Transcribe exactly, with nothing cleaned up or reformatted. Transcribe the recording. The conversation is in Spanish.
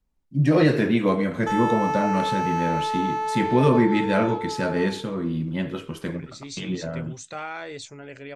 Yo ya te digo, mi objetivo como tal no es el dinero. Si, si puedo vivir de algo que sea de eso y mientras pues tengo una Hombre, sí, sí, si te familia. gusta, es una alegría